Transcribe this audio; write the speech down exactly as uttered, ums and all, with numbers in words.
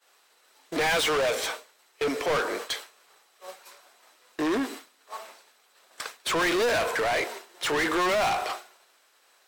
Nazareth important? Hmm? It's where he lived, right? It's where he grew up.